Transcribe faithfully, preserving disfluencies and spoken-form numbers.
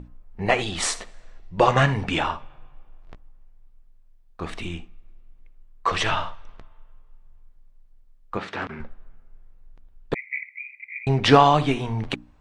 نه ایست، با من بیا. گفتی کجا؟ گفتم این جای این